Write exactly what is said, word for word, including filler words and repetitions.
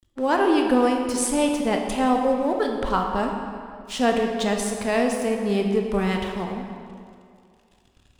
"What are you going to say to that terrible woman, Papa?" shuddered Jessica as they neared the Brandt home.